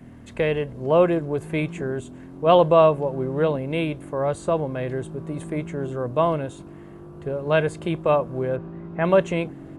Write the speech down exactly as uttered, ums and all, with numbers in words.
Loaded with features well above what we really need for us sublimators, but these features are a bonus to let us keep up with how much ink